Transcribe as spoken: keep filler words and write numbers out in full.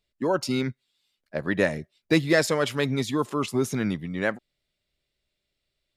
your team every day. Thank you guys so much for making us your first listen. And if you never